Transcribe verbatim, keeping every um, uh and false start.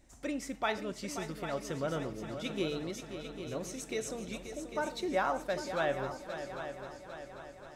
Principais notícias do final de semana no mundo de games. Não se esqueçam de compartilhar o Fast Travel.